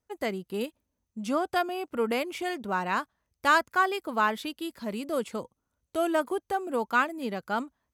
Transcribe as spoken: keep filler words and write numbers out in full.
તરીકે, જો તમે પ્રુડેન્શિયલ દ્વારા તાત્કાલિક વાર્ષિકી ખરીદો છો, તો લઘુત્તમ રોકાણની રકમ